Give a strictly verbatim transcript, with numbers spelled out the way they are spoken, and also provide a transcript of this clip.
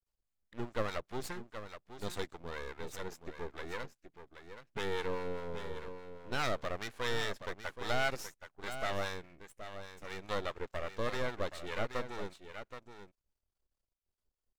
Nunca me la puse, nunca me la puse. No soy como de, de usar ese tipo de playeras, tipo de playeras. Pero, pero nada, para mí fue nada, espectacular. Mí fue espectacular. Estaba en, estaba en, saliendo de la preparatoria, el bachillerato, antes de, bachillerato antes de